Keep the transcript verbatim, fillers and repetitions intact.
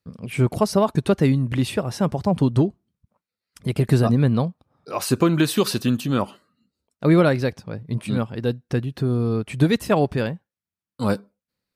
je crois savoir que toi, tu as eu une blessure assez importante au dos, il y a quelques ah. années maintenant. Alors, c'est pas une blessure, c'était une tumeur. Ah oui, voilà, exact, ouais, une tumeur. Mmh. Et t'as dû te... tu devais te faire opérer. Ouais.